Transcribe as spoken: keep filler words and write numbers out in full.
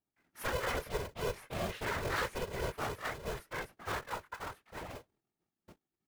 Sometimes in each station, Nazi uniforms are used as part of cosplay.